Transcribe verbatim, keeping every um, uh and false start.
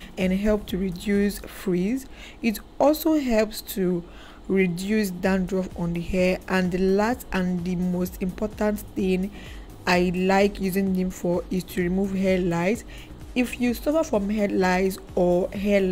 and help to reduce frizz. It also helps to reduce dandruff on the hair. And the last and the most important thing I like using them for is to remove hair lice. If you suffer from hair lice or hair